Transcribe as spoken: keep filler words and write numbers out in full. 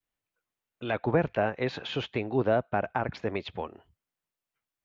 La coberta és sostinguda per arcs de mig punt.